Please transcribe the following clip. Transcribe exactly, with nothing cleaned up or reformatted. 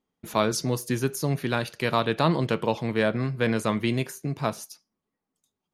Jedenfalls muss die Sitzung vielleicht gerade dann unterbrochen werden, wenn es am wenigsten passt.